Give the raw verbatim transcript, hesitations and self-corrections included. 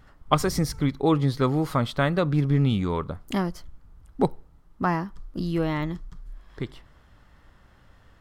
Assassin's Creed Origins ile Wolfenstein de birbirini yiyor orada. Evet. Bu. Bayağı yiyor yani. Peki.